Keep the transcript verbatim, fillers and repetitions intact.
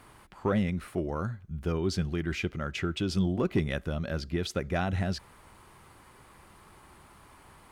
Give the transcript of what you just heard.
praying for those in leadership in our churches and looking at them as gifts that God has